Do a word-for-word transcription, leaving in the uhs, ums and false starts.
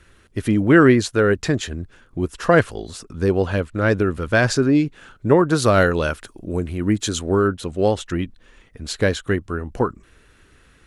If he wearies their attention with trifles, they will have neither vivacity nor desire left when he reaches words of Wall Street and skyscraper importance.